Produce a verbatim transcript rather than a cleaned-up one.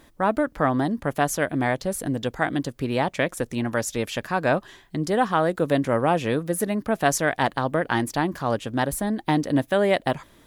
Robert Perlman, Professor Emeritus in the Department of Pediatrics at the University of Chicago, and Didahali Govindra Raju, Visiting Professor at Albert Einstein College of Medicine and an affiliate at